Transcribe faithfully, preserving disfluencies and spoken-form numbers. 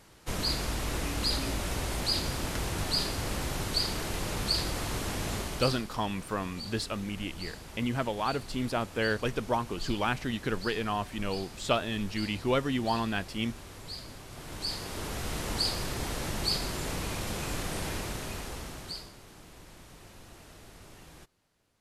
doesn't come from this immediate year. And you have a lot of teams out there like the Broncos, who last year you could have written off, you know, Sutton, Judy, whoever you want on that team.